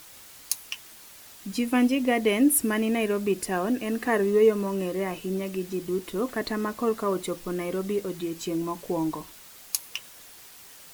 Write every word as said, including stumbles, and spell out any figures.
Jivanjee Gardens mani Nairobi town en kar yueyo mong'ere ahinya gi ji duto kata ma korka ochopo Nairobi odiechieng' mokwongo.